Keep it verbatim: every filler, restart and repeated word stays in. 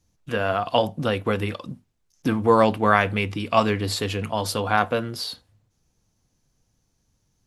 the all like where the the world where I've made the other decision also happens.